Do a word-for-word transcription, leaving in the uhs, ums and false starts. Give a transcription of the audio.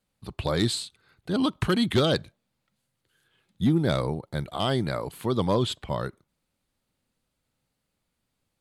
the place, they look pretty good. You know, and I know, for the most part,